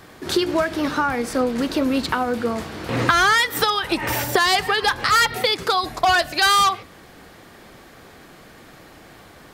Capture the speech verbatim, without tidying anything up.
Keep working hard so we can reach our goal. I'm so excited for the obstacle course, y'all!